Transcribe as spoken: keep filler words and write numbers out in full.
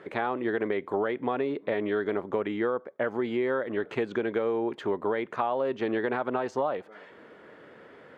account, you're going to make great money, and you're going to go to Europe every year, and your kid's going to go to a great college, and you're going to have a nice life.